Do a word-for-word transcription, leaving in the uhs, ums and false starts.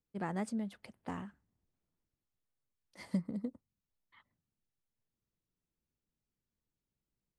많아지면 좋겠다.